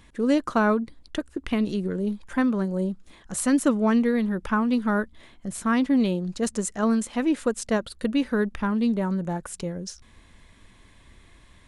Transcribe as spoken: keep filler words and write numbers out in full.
Julia Cloud took the pen eagerly, tremblingly, a sense of wonder in her pounding heart, and signed her name just as Ellen's heavy footsteps could be heard pounding down the back stairs.